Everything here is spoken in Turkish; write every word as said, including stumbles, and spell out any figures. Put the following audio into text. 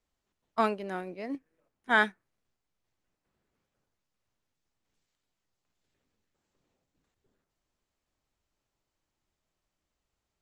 On gün on gün. Ha.